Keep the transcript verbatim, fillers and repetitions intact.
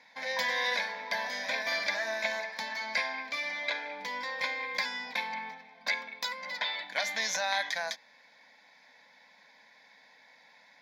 Красный закат.